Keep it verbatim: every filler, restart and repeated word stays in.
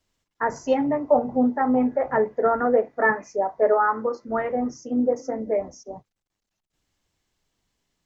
Ascienden conjuntamente al trono de Francia, pero ambos mueren sin descendencia.